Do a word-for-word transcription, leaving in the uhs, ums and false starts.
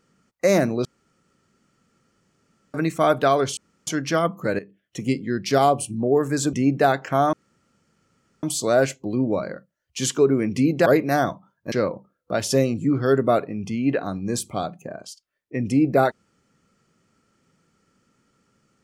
And listen, seventy-five dollars job credit to get your jobs more visible. Indeed.com slash Blue Wire. Just go to Indeed right now and show by saying you heard about Indeed on this podcast. Indeed.com